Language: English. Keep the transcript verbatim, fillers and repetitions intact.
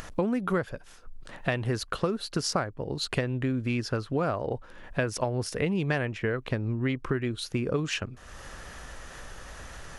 Only Griffith and his close disciples can do these as well, as almost any manager can reproduce the ocean.